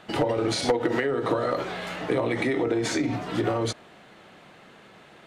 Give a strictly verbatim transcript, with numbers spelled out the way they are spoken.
Part of the smoke and mirror crowd. They only get what they see, you know what I'm saying?